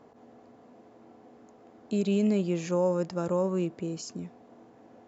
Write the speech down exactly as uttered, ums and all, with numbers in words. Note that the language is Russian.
ирина ежова дворовые песни